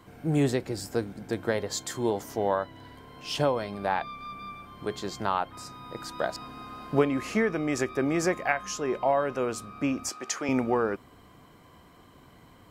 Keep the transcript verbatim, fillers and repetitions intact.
music is the, the greatest tool for showing that which is not expressed. When you hear the music, the music actually are those beats between words.